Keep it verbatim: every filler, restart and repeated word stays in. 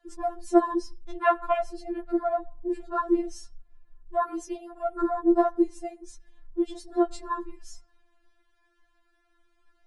His mom sobs, and now cries to the girl, which was obvious. Now he's eating one girl without these things, which is not too obvious.